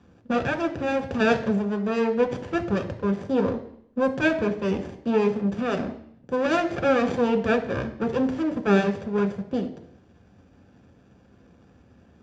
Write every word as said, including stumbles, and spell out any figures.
The other pair's part is of a very rich triplet or seal, with darker face, ears, and tail. The legs are a shade darker, which intensifies towards the feet.